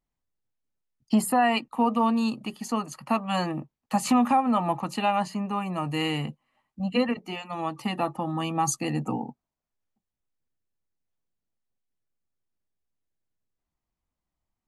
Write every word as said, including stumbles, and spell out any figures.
実際行動にできそうですか？多分、立ち向かうのもこちらがしんどいので、逃げるっていうのも手だと思いますけれど。